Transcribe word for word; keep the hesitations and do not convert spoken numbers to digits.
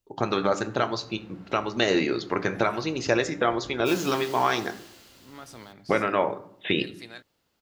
Cuando vas en tramos, fin- tramos medios, porque en tramos iniciales y tramos finales es la misma vaina. Más o menos. Bueno, no, El sí. final.